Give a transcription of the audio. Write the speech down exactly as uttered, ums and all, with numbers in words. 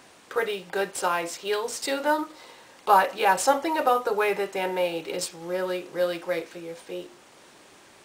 pretty good size heels to them. But yeah, something about the way that they're made is really, really great for your feet.